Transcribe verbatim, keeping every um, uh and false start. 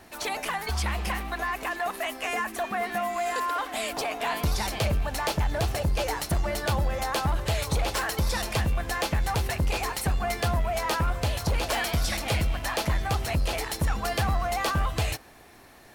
Check on the chat cat, but I got no fake out to way low way out. Check on the chat cat, but I got no fake out to way low way out. Check on the chat cat, but I got no fake out to way low way out. Check on the chat cat, but I got no fake out to way low way out.